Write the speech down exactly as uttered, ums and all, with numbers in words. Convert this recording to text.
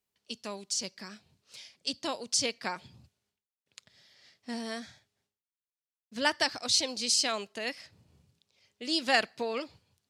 I to ucieka. I to ucieka. W latach osiemdziesiątych Liverpool